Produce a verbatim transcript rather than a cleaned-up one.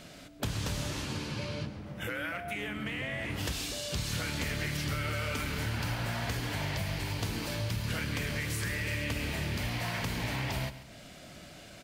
Hört ihr mich? Könnt ihr mich hören? Könnt ihr mich sehen?